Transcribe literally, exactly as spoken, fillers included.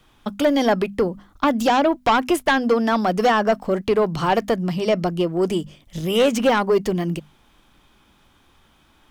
ಮಕ್ಳನ್ನೆಲ್ಲ ಬಿಟ್ಟು ಅದ್ಯಾರೋ ಪಾಕಿಸ್ತಾನ್ದೋನ್ನ ಮದ್ವೆ ಆಗಕ್ ಹೊರ್ಟಿರೋ ಭಾರತದ್ ಮಹಿಳೆ ಬಗ್ಗೆ ಓದಿ ರೇಜ್ಗೆ ಆಗೋಯ್ತು ನನ್ಗೆ.